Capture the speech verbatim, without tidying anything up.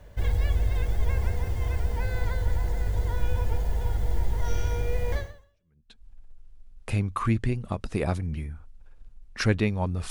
Came creeping up the avenue, treading on the